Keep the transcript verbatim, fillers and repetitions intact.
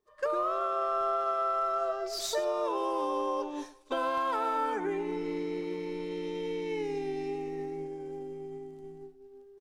gone so far in.